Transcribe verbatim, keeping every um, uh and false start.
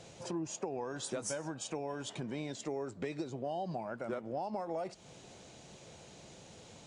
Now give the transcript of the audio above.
through stores, through yes. beverage stores, convenience stores, big as Walmart. I yep. mean, Walmart likes